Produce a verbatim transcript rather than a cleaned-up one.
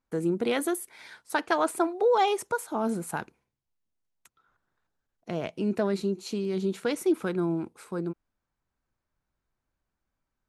das empresas, só que elas são bué espaçosas, sabe. É, então a gente a gente foi assim, foi num foi num